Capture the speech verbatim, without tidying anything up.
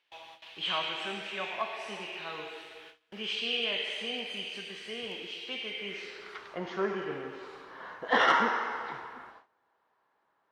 Ich habe fünf Joch Ochsen gekauft und ich gehe jetzt hin, sie zu besehen. Ich bitte dich, entschuldige mich.